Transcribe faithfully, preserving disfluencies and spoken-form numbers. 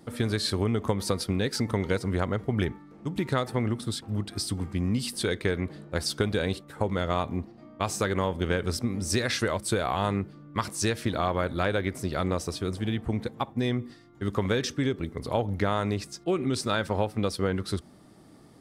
vierundsechzig Runde kommst du dann zum nächsten Kongress und wir haben ein Problem. Duplikate von Luxusgut ist so gut wie nicht zu erkennen. Das könnt ihr eigentlich kaum erraten, was da genau gewählt wird. Das ist sehr schwer auch zu erahnen. Macht sehr viel Arbeit. Leider geht es nicht anders, dass wir uns wieder die Punkte abnehmen. Wir bekommen Weltspiele, bringt uns auch gar nichts. Und müssen einfach hoffen, dass wir bei den Luxus